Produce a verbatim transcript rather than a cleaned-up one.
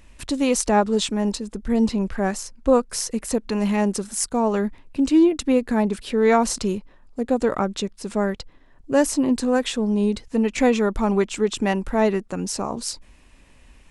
After the establishment of the printing press, books, except in the hands of the scholar, continued to be a kind of curiosity, like other objects of art, less an intellectual need than a treasure upon which rich men prided themselves.